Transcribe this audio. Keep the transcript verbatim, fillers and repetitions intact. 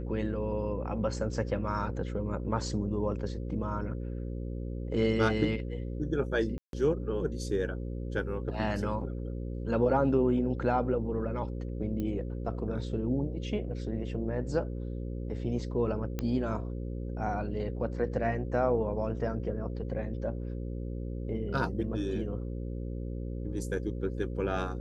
quello abbastanza chiamata, cioè ma- massimo due volte a settimana. E... Ma quindi, quindi lo fai di giorno o di sera? Cioè non ho capito. Eh no, lavorando in un club lavoro la notte, quindi attacco verso le undici, verso le dieci e mezza e finisco la mattina alle quattro e trenta o a volte anche alle otto e trenta e ah, del quindi, mattino. Quindi stai tutto il tempo là